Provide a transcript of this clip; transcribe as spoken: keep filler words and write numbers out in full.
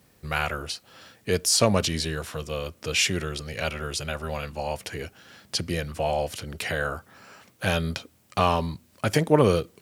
matters. It's so much easier for the the shooters and the editors and everyone involved to to be involved and care. And um, I think one of the